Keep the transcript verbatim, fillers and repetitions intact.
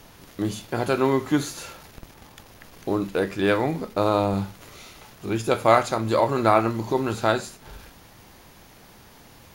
Mich hat er nur geküsst. Und Erklärung, äh, Richter fragt, haben Sie auch eine Ladung bekommen? Das heißt,